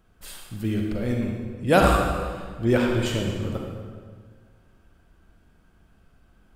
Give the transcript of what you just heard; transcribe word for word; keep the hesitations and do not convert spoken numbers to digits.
ויפענו יח ויחבשנו.